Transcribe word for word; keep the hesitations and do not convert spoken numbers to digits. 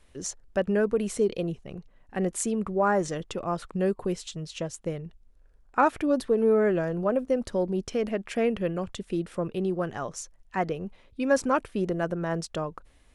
but nobody said anything, and it seemed wiser to ask no questions just then. Afterwards, when we were alone, one of them told me Ted had trained her not to feed from anyone else, adding, "You must not feed another man's dog."